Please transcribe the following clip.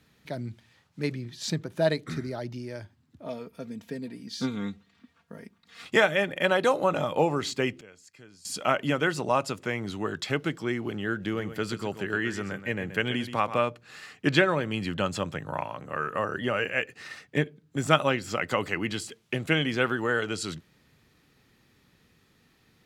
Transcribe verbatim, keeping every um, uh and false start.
I'm maybe sympathetic to the idea of, of infinities, mm-hmm. right? Yeah, and, and I don't want to overstate this because, uh, you know, there's lots of things where typically when you're doing, doing physical, physical theories, theories and, and, and infinities, infinities pop up, it generally means you've done something wrong or, or you know, it, it, it's not like it's like, okay, we just, infinities everywhere, this is